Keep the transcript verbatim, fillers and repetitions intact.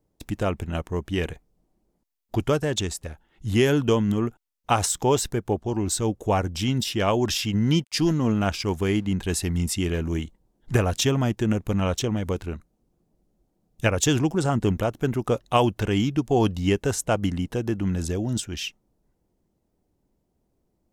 spital prin apropiere. Cu toate acestea, El, Domnul, a scos pe poporul său cu argint și aur și niciunul n-a șovăit dintre semințiile lui, de la cel mai tânăr până la cel mai bătrân. Iar acest lucru s-a întâmplat pentru că au trăit după o dietă stabilită de Dumnezeu însuși.